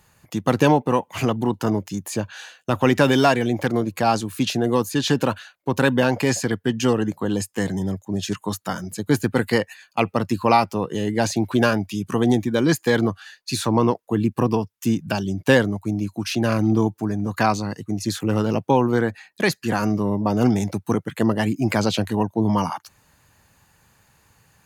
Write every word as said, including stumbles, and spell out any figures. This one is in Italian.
Partiamo però con la brutta notizia. La qualità dell'aria all'interno di case, uffici, negozi, eccetera, potrebbe anche essere peggiore di quella esterna in alcune circostanze. Questo è perché al particolato e ai gas inquinanti provenienti dall'esterno si sommano quelli prodotti dall'interno, quindi cucinando, pulendo casa e quindi si solleva della polvere, respirando banalmente, oppure perché magari in casa c'è anche qualcuno malato.